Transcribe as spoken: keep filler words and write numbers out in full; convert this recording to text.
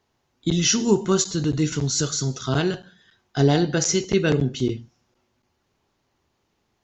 Il joue au poste de défenseur central à l'Albacete Balompié.